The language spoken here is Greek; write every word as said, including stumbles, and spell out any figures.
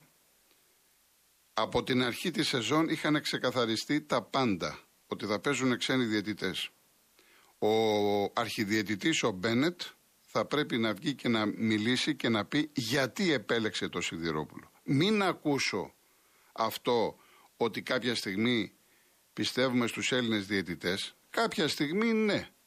Από την αρχή της σεζόν είχαν ξεκαθαριστεί τα πάντα, ότι θα παίζουν ξένοι διαιτητές. Ο αρχιδιαιτητής, ο Μπένετ, θα πρέπει να βγει και να μιλήσει και να πει γιατί επέλεξε το Σιδηρόπουλο. Μην ακούσω αυτό ότι κάποια στιγμή πιστεύουμε στους Έλληνες διαιτητές. Κάποια στιγμή ναι,